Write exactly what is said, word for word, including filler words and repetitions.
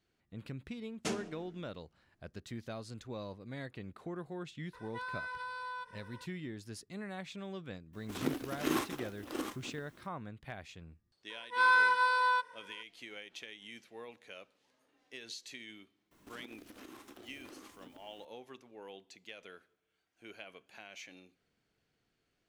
and competing for a gold medal at the two thousand twelve American Quarter Horse Youth World Cup. Every two years, this international event brings youth riders together who share a common passion. The idea of the A Q H A Youth World Cup is to bring youth from all over the world together who have a passion